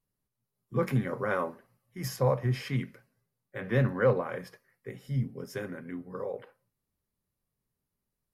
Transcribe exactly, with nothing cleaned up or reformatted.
Looking around, he sought his sheep, and then realized that he was in a new world.